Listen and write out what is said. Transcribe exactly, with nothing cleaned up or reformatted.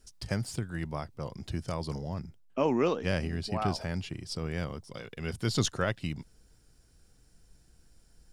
tenth degree black belt in two thousand one. Oh, really? Yeah, he received wow. his Hanshi. So yeah, it looks like, and if this is correct, he